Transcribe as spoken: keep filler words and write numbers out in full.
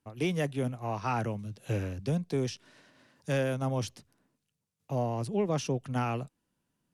A lényeg jön, a három ö, döntős. Ö, na most az olvasóknál